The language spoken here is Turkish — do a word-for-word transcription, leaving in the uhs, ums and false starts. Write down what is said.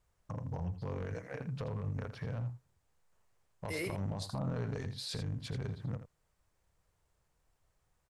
Ama balıklar öyle mi davranıyordu ya? Aslan E, maslan öyleydi senin söylediğin.